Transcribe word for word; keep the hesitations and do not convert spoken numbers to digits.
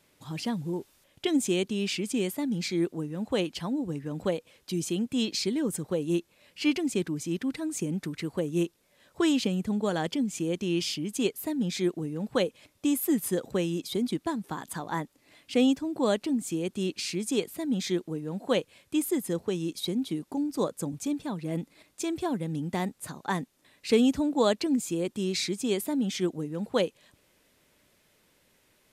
五号上午，政协第十届三明市委员会常务委员会举行第十六次会议，市政协主席朱昌贤主持会议。会议审议通过了政协第十届三明市委员会第四次会议选举办法草案，审议通过政协第十届三明市委员会第四次会议选举工作总监票人、监票人名单草案，审议通过政协第十届三明市委员会